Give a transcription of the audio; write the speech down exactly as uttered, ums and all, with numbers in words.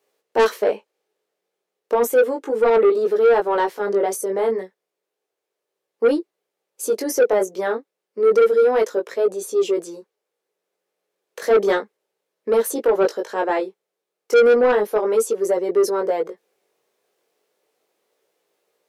Parfait. Pensez-vous pouvoir le livrer avant la fin de la semaine? Oui, si tout se passe bien, nous devrions être prêts d'ici jeudi. Très bien. Merci pour votre travail. Tenez-moi informé si vous avez besoin d'aide.